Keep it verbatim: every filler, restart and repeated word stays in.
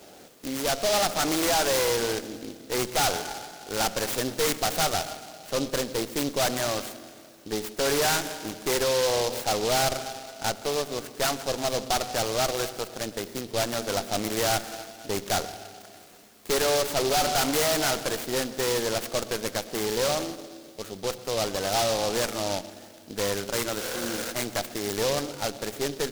Y a toda la familia de, de ICAL, la presente y pasada. Son treinta y cinco años de historia y quiero saludar a todos los que han formado parte a lo largo de estos treinta y cinco años de la familia de ICAL. Quiero saludar también al presidente de las Cortes de Castilla y León, por supuesto al delegado de Gobierno del Reino de España en Castilla y León, al presidente